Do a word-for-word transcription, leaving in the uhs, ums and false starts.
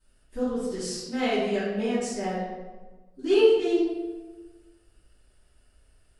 Filled with dismay, the young man said, "Leave me."